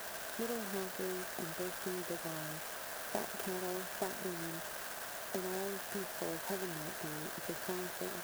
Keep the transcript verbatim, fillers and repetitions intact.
middle houses and bursting bazaars, fat cattle, fat women, and all peaceful as heaven might be if a song failed.